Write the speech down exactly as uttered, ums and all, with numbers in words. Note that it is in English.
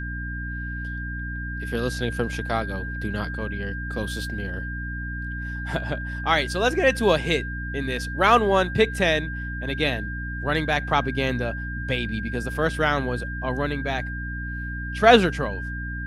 If you're listening from Chicago, do not go to your closest mirror. All right, so let's get into a hit in this. Round one, pick ten. And again, running back propaganda, baby, because the first round was a running back treasure trove.